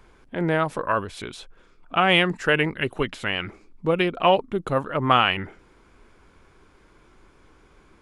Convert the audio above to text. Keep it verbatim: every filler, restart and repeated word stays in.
And now for arbutus. I am treading a quicksand, but it ought to cover a mine.